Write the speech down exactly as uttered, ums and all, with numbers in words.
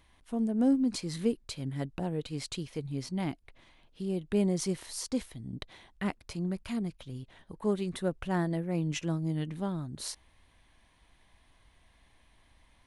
From the moment his victim had burrowed his teeth in his neck, he had been as if stiffened, acting mechanically, according to a plan arranged long in advance.